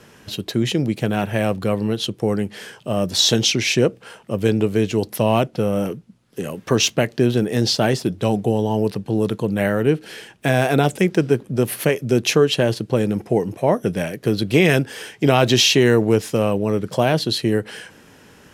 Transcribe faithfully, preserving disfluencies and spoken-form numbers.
Constitution. We cannot have government supporting uh, the censorship of individual thought, uh, you know, perspectives and insights that don't go along with the political narrative. Uh, and I think that the the, fa the church has to play an important part of that. Because, again, you know, I just share with uh, one of the classes here,